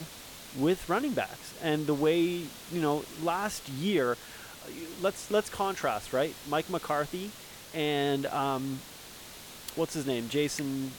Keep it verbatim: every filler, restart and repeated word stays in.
with running backs and the way, you know, last year, let's let's contrast, right? Mike McCarthy and um, what's his name? Jason